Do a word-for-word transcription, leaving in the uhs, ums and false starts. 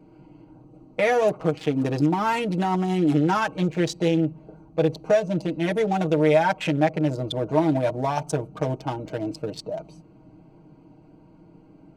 arrow pushing that is mind-numbing and not interesting, but it's present in every one of the reaction mechanisms we're drawing. We have lots of proton transfer steps.